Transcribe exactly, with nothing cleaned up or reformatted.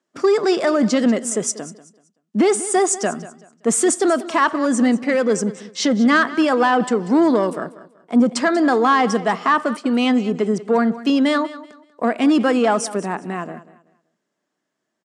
Completely illegitimate system. This system, the system of capitalism and imperialism, should not be allowed to rule over and determine the lives of the half of humanity that is born female, or anybody else for that matter.